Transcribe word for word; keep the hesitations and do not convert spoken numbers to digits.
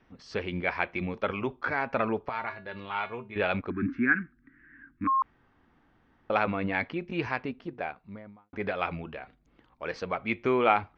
sehingga hatimu terluka terlalu parah dan larut di dalam kebencian, telah menyakiti hati kita memang tidaklah mudah. Oleh sebab itulah